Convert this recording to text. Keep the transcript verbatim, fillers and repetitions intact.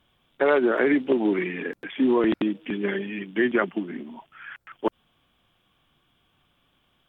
အဲ့ဒါကြောင့်အဲ့ဒီပုဂ္ဂိုလ်ရဲ့စီဝါရေးပညာရေးဒေတာပုဂ္ဂိုလ်ကို